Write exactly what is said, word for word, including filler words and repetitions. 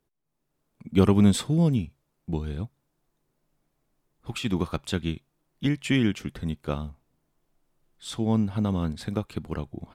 여러분은 소원이 뭐예요? 혹시 누가 갑자기 일주일 줄 테니까 소원 하나만 생각해 보라고